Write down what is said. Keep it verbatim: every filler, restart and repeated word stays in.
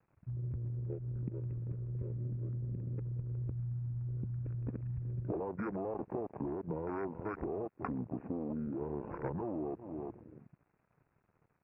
Well, I'm getting a lot of talk to it, and I rather think I ought to before we, uh, I know, uh,